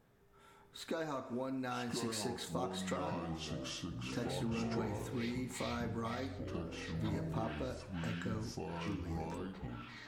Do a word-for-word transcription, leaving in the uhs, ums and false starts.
Skyhawk one nine six six Foxtrot, taxi runway three five right, via Papa Echo Juliet.